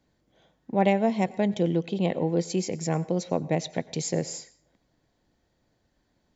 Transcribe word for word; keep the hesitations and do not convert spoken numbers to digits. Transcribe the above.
Whatever happened to looking at overseas examples for best practices?